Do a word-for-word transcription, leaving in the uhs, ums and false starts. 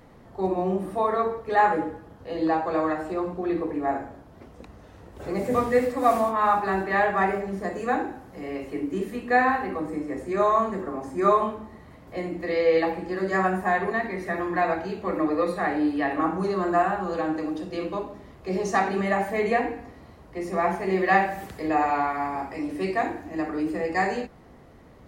como un foro clave en la colaboración público-privada. En este contexto vamos a plantear varias iniciativas eh, científicas, de concienciación, de promoción, entre las que quiero ya avanzar una que se ha nombrado aquí por novedosa y además muy demandada durante mucho tiempo, que es esa primera feria que se va a celebrar en, la, en IFECA, en la provincia de Cádiz.